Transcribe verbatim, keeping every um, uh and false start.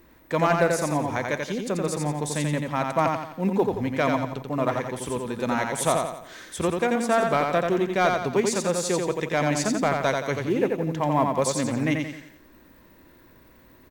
Commander सम्म भएका थिए। चन्द्रसम्मको सैन्य फाँटमा उनको भूमिका महत्त्वपूर्ण रहेको स्रोतले जनाएको छ। स्रोतका अनुसार वार्ता टोलीका दुवै सदस्य उपत्यकामै छन्। वार्ता कहिले र कुन ठाउँमा बस्ने भन्ने